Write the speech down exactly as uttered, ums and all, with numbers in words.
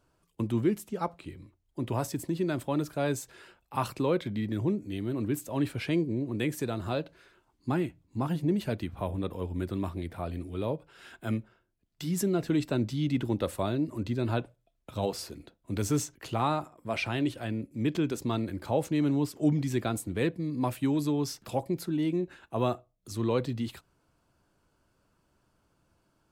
und du willst die abgeben und du hast jetzt nicht in deinem Freundeskreis acht Leute, die den Hund nehmen und willst auch nicht verschenken und denkst dir dann halt, mei, mach ich, nehme ich halt die paar hundert Euro mit und mache einen Italien-Urlaub. Ähm, die sind natürlich dann die, die drunter fallen und die dann halt raus sind. Und das ist klar wahrscheinlich ein Mittel, das man in Kauf nehmen muss, um diese ganzen Welpen-Mafiosos trocken zu legen. Aber so Leute, die ich